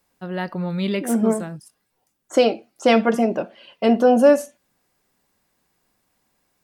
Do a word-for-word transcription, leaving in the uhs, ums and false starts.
Habla como mil excusas. Uh-huh. Sí, cien por ciento. Entonces,